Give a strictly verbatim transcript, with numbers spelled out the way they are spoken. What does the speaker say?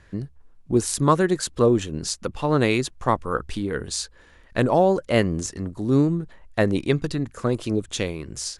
With smothered explosions, the Polonaise proper appears, and all ends in gloom and the impotent clanking of chains.